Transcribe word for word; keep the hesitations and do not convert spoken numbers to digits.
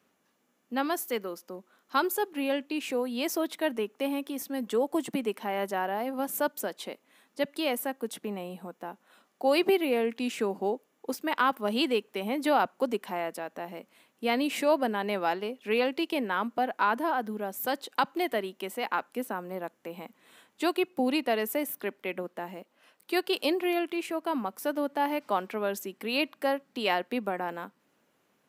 नमस्ते दोस्तों, हम सब रियलिटी शो ये सोचकर देखते हैं कि इसमें जो कुछ भी दिखाया जा रहा है वह सब सच है, जबकि ऐसा कुछ भी नहीं होता। कोई भी रियलिटी शो हो, उसमें आप वही देखते हैं जो आपको दिखाया जाता है। यानी शो बनाने वाले रियलिटी के नाम पर आधा अधूरा सच अपने तरीके से आपके सामने रखते हैं, जो कि पूरी तरह से स्क्रिप्टेड होता है, क्योंकि इन रियलिटी शो का मकसद होता है कंट्रोवर्सी क्रिएट कर टीआरपी बढ़ाना।